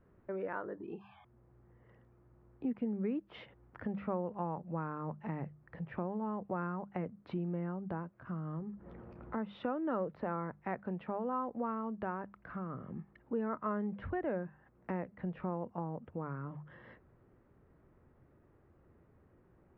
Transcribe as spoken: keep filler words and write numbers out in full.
reality. You can reach Control Alt Wow at control alt wow at gmail dot com. Our show notes are at control alt wow dot com. We are on Twitter at Control Alt Wow.